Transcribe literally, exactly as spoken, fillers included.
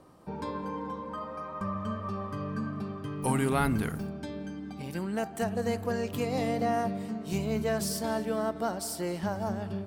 Oriolander. Era una tarde cualquiera y ella salió a pasear.